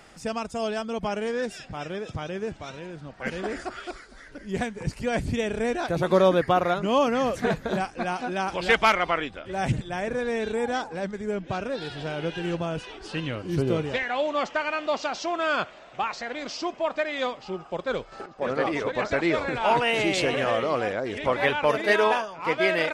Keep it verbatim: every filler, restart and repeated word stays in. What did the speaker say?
Se ha marchado Leandro Paredes. Paredes, Paredes, Paredes, no, Paredes. Y es que iba a decir Herrera. ¿Te has acordado de Parra? No, no. La, la, la, José la, Parra, Parrita. La, la R de Herrera la he metido en Paredes. O sea, no he tenido más señor, historia. cero uno está ganando Osasuna. Va a servir su porterío. Su portero. Porterío, porterío. Ole. Sí, señor, ole. Ahí está. Porque el portero que tiene